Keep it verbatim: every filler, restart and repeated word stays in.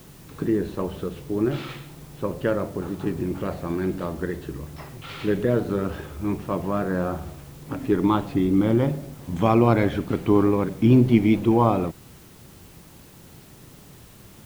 scrie sau să spune, sau chiar a poziției din clasament a grecilor. Pledează în favoarea afirmației mele, valoarea jucătorilor individuală.